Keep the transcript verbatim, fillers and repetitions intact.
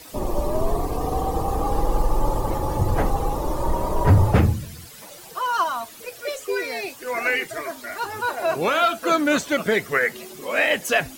Oh, Pickwick's here. You're late, Holmes. Welcome, Mister Pickwick. It's a